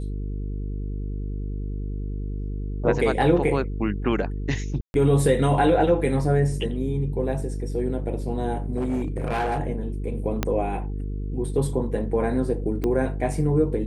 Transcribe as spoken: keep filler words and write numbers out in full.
Hace Ok, falta un algo poco de que cultura. yo lo sé, no, algo, algo que no sabes de mí, Nicolás, es que soy una persona muy rara en el, en cuanto a gustos contemporáneos de cultura. Casi no veo películas.